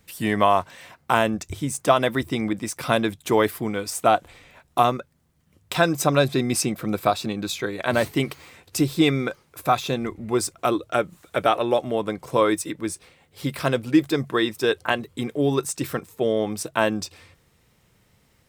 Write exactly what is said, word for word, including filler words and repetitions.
humour, and he's done everything with this kind of joyfulness that um, can sometimes be missing from the fashion industry. And I think to him, fashion was a, a, about a lot more than clothes. It was, he kind of lived and breathed it, and in all its different forms. And